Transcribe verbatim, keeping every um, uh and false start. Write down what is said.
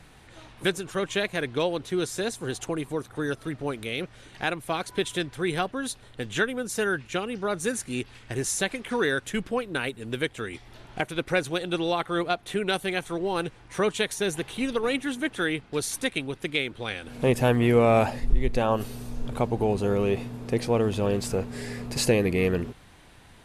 Vincent Trocheck had a goal and two assists for his twenty-fourth career three-point game. Adam Fox pitched in three helpers, and journeyman center Johnny Brodzinski had his second career two-point night in the victory. After the Preds went into the locker room up two nothing after one, Trocheck says the key to the Rangers' victory was sticking with the game plan. Anytime you uh, you get down a couple goals early, it takes a lot of resilience to, to stay in the game. And